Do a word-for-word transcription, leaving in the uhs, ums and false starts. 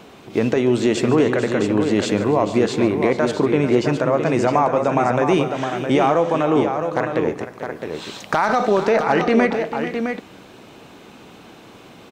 ఎంత యూజ్ చేసిండ్రు, ఎక్కడెక్కడ యూజ్ చేసిండ్రు, ఆబ్వియస్లీ డేటా స్క్రూటినీ చేసిన తర్వాత నిజమా అబద్ధమా అన్నది ఈ ఆరోపణలు కరెక్ట్గా అయితే. కాకపోతే అల్టిమేట్ అల్టిమేట్